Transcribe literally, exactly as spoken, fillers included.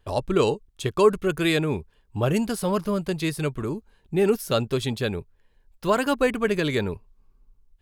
షాపులో చెక్అవుట్ ప్రక్రియను మరింత సమర్థవంతం చేసినప్పుడు నేను సంతోషించాను. త్వరగా బయటపడగలిగాను.